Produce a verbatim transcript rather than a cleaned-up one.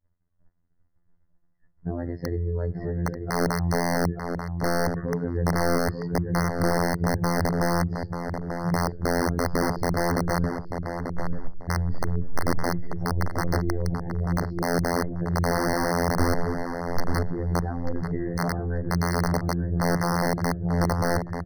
Now, like I said, if you like certain videos, download it here already.